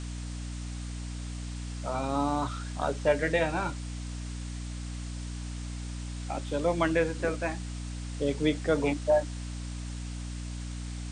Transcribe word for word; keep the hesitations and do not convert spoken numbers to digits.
आ, आज सैटरडे है ना। आज चलो मंडे से चलते हैं, एक वीक का घूम के आए।